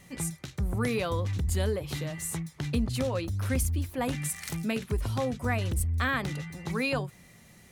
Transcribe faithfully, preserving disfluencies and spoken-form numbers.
It's real delicious. Enjoy crispy flakes made with whole grains and real